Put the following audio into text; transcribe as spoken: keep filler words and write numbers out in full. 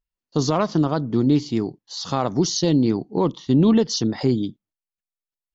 Teẓra tenɣa ddunit-iw, tesxerb ussan-iw, ur d-tennul ad tsemmeḥ-iyi.